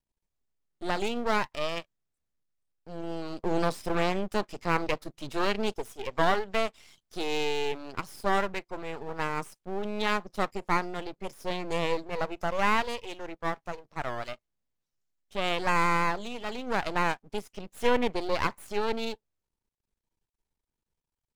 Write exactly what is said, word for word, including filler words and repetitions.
La lingua è un- uno strumento che cambia tutti i giorni, che si evolve, che mm, assorbe come una spugna ciò che fanno le persone nel- nella vita reale e lo riporta in parole. Cioè la, li- la lingua è la descrizione delle azioni